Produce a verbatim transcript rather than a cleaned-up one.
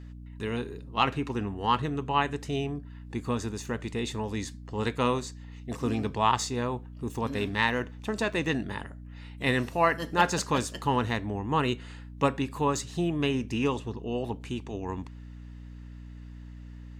There are, a lot of people didn't want him to buy the team because of this reputation, all these politicos, including de Blasio, who thought they mattered. Turns out they didn't matter. And in part, not just because Cohen had more money, but because he made deals with all the people who were